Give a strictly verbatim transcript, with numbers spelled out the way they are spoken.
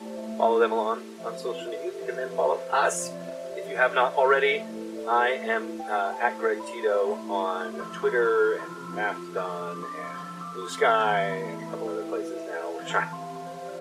follow them along on social media. You can then follow us if you have not already. I am uh, at Greg Tito on Twitter and Mastodon and Blue Sky and a couple other places now. We're trying